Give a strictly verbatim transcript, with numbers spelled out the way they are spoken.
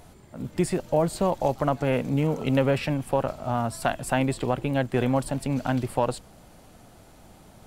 This is also open up a new innovation for uh, sci scientists working at the remote sensing and the forest